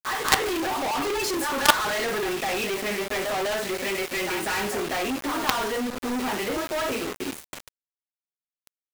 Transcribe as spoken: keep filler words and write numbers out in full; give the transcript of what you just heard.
అది ఇంకా కాంబినేషన్స్ కూడా అవైలబుల్ ఉంటాయి. Different different colours, different different designs ఉంటాయి. Two thousand two hundred forty rupees.